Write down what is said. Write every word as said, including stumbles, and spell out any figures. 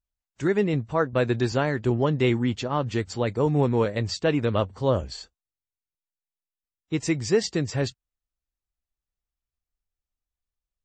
driven in part by the desire to one day reach objects like Oumuamua and study them up close. Its existence has